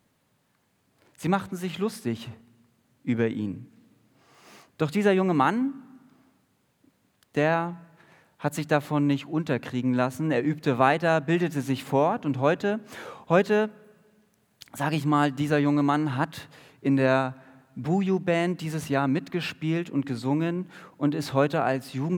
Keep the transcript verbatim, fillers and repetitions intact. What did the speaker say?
Sie machten sich lustig über ihn. Doch dieser junge Mann, der hat sich davon nicht unterkriegen lassen. Er übte weiter, bildete sich fort und heute, heute, sage ich mal, dieser junge Mann hat in der Buju-Band dieses Jahr mitgespielt und gesungen und ist heute als Jugendlicher